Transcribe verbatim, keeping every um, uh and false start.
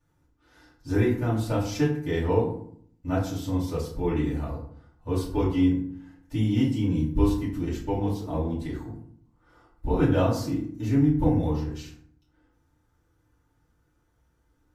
Zriekam sa všetkého, na čo som sa spoliehal. Hospodin, Ty jediný poskytuješ pomoc a útechu. Povedal si, že mi pomôžeš.